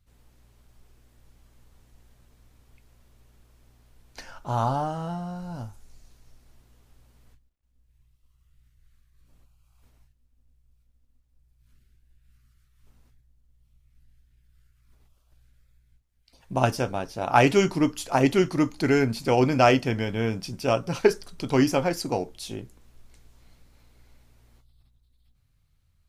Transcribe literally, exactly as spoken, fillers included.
아, 맞아, 맞아. 아이돌 그룹, 아이돌 그룹들은 진짜 어느 나이 되면은 진짜 할 수- 더 이상 할 수가 없지.